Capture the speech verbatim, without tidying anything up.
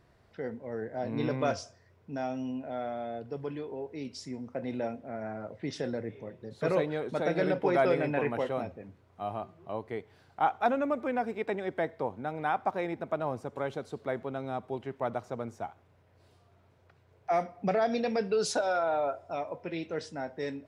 firm or uh, mm. nilabas ng uh, W O H yung kanilang uh, official report din. So, pero inyo, matagal na po ito na na-report natin. Aha, okay. Uh, ano naman po yung nakikita niyong epekto ng napakainit na panahon sa presyo at supply po ng uh, poultry products sa bansa? Uh, marami naman doon sa uh, operators natin